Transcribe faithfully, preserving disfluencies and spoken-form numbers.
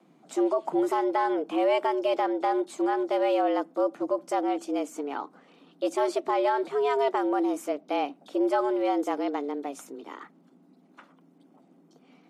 중국 공산당 대외관계 담당 중앙대외연락부 부국장을 지냈으며 이천십팔 년 평양을 방문했을 때 김정은 위원장을 만난 바 있습니다.